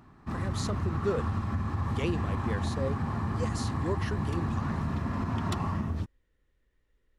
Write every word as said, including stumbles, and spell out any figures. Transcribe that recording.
Perhaps something good. Game, I dare say. Yes, Yorkshire game pie.